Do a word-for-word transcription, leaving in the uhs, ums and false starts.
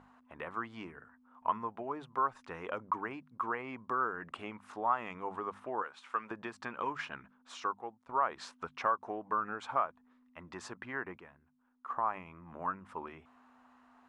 And every year, on the boy's birthday, a great gray bird came flying over the forest from the distant ocean, circled thrice the charcoal burner's hut, and disappeared again, crying mournfully.